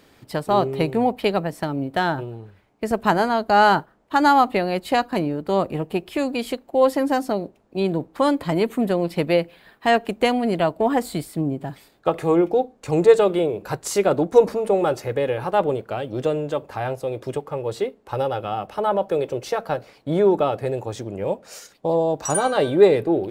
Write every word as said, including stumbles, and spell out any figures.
미쳐서 음. 대규모 피해가 발생합니다. 음. 그래서 바나나가 파나마병에 취약한 이유도 이렇게 키우기 쉽고 생산성이 높은 단일 품종을 재배하였기 때문이라고 할 수 있습니다. 그러니까 결국 경제적인 가치가 높은 품종만 재배를 하다 보니까 유전적 다양성이 부족한 것이 바나나가 파나마병에 좀 취약한 이유가 되는 것이군요. 어, 바나나 이외에도